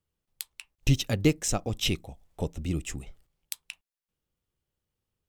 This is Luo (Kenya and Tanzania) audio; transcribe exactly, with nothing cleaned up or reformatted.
Tich adek sa ochiko koth biro chwe.